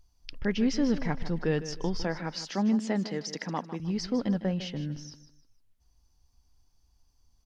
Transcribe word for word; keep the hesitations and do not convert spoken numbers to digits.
Producers of capital goods also have strong incentives to come up with useful innovations.